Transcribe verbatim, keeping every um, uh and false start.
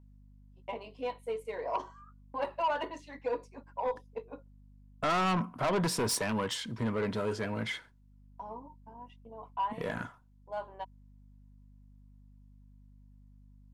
And you can't say cereal. what, what is your go-to cold food? Um, probably just a sandwich, a peanut butter and jelly sandwich. Oh gosh, you know I yeah. love nuts.